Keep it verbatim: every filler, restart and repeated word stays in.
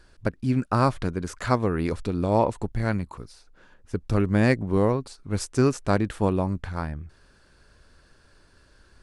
But even after the discovery of the law of Copernicus, the Ptolemaic worlds were still studied for a long time.